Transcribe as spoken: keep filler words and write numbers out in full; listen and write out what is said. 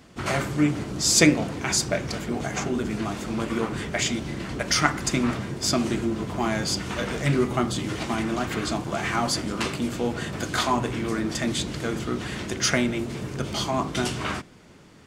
Every single aspect of your actual living life, and whether you're actually attracting somebody who requires uh, any requirements that you require in your life, for example, a house that you're looking for, the car that you're intention to go through, the training, the partner.